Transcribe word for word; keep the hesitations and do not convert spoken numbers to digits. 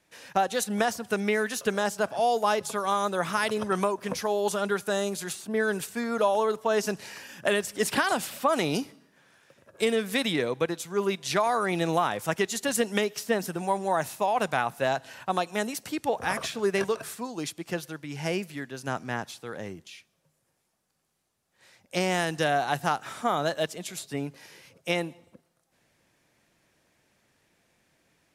Uh, just messing up the mirror, just to mess it up. All lights are on. They're hiding remote controls under things. They're smearing food all over the place. And, and it's, it's kind of funny in a video, but it's really jarring in life. Like, it just doesn't make sense. And the more and more I thought about that, I'm like, man, these people actually, they look foolish because their behavior does not match their age. And uh, I thought, huh, that, that's interesting. And